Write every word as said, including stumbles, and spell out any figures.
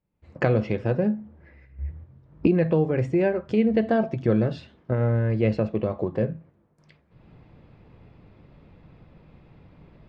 Καλώς ήρθατε. Είναι το Oversteer και είναι Τετάρτη κιόλας, ε, για εσάς που το ακούτε.